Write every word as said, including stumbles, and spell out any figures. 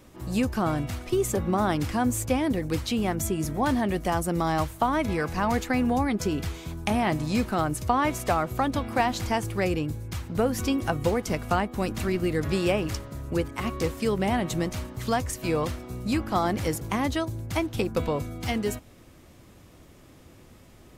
Yukon, peace of mind comes standard with G M C's one hundred thousand mile five-year powertrain warranty and Yukon's five-star frontal crash test rating. Boasting a Vortec five point three liter V eight with active fuel management, flex fuel, Yukon is agile and capable and is